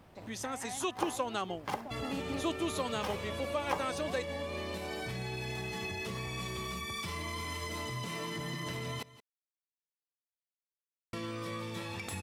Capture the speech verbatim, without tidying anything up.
Puissant, c'est surtout son amour. Surtout son amour. Il faut faire attention d'être...